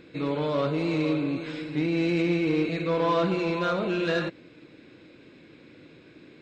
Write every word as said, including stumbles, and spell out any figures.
إبراهيم في إبراهيم والذي